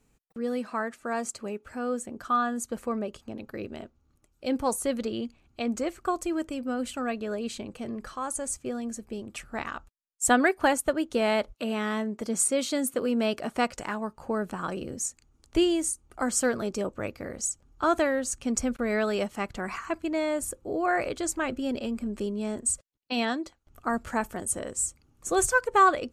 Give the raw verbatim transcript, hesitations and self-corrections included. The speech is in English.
really hard for us to weigh pros and cons before making an agreement. Impulsivity and difficulty with emotional regulation can cause us feelings of being trapped. Some requests that we get and the decisions that we make affect our core values. These are certainly deal breakers. Others can temporarily affect our happiness, or it just might be an inconvenience, and our preferences. So let's talk about